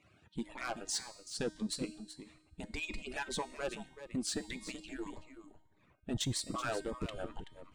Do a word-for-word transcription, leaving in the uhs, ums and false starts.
He has, said Lucy. Indeed he has already, in sending me you. And she smiled up at him.